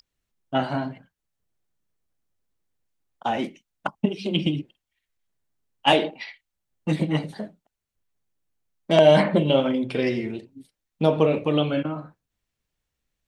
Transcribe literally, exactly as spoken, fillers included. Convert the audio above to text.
Ajá. Ay. Ay. Ah, no, increíble. No, por, por lo menos.